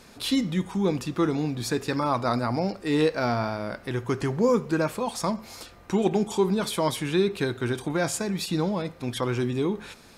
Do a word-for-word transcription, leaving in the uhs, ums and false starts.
quitte du coup un petit peu le monde du septième art dernièrement et, euh, et le côté woke de la force, hein, pour donc revenir sur un sujet que, que j'ai trouvé assez hallucinant, hein, donc sur les jeux vidéo,